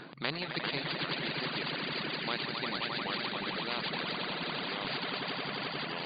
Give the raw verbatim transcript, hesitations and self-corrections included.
Many of the cases might be different. Might be much more than the last one.